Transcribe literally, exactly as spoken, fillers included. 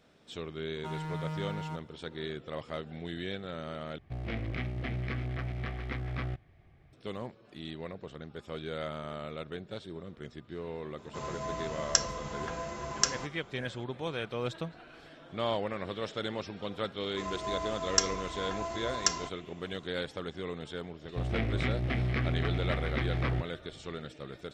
De, de explotación, es una empresa que trabaja muy bien a... ¿no? Y bueno, pues han empezado ya las ventas y bueno, en principio la cosa parece que va bastante bien. ¿Qué beneficio obtiene su grupo de todo esto? No, bueno, nosotros tenemos un contrato de investigación a través de la Universidad de Murcia y entonces el convenio que ha establecido la Universidad de Murcia con esta empresa a nivel de las regalías normales que se suelen establecer.